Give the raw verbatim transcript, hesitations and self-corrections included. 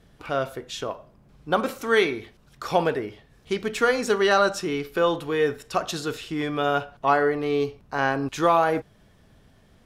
Perfect shot. Number three, comedy. He portrays a reality filled with touches of humor, irony, and dry